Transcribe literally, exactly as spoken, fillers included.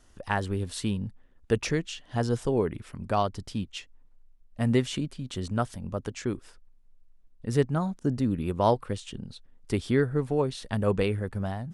As we have seen, the church has authority from God to teach, and if she teaches nothing but the truth, is it not the duty of all Christians to hear her voice and obey her commands?